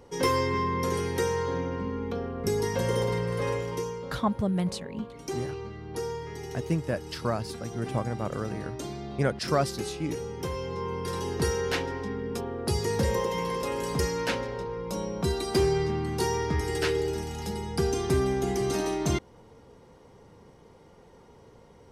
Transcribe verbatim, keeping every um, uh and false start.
Complementary. Yeah. I think that trust, like you were talking about earlier, you know, trust is huge.